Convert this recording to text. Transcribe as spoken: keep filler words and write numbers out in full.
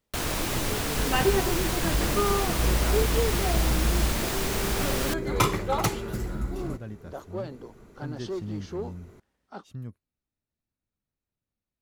Da quando Canna sei di su 십육